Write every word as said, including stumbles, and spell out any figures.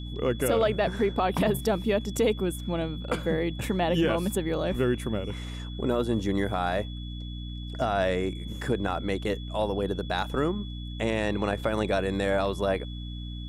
Like, so uh, like that pre-podcast dump you had to take was one of a very traumatic yes, moments of your life? Very traumatic. When I was in junior high, I could not make it all the way to the bathroom. And when I finally got in there, I was like,